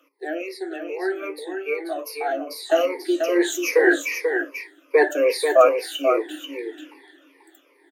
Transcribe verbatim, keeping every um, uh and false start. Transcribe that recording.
There is a memorial to him outside Saint Peter's Church, Petersfield.